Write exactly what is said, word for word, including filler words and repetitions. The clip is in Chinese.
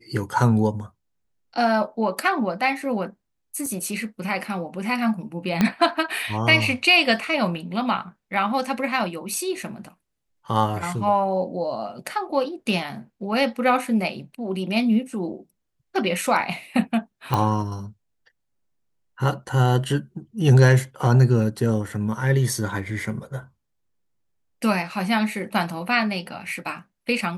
有看过吗？呃，我看过，但是我自己其实不太看，我不太看恐怖片，但是啊这个太有名了嘛，然后它不是还有游戏什么的，啊，然是的。后我看过一点，我也不知道是哪一部，里面女主特别帅，啊，他他这应该是啊，那个叫什么爱丽丝还是什么的。对，好像是短头发那个是吧？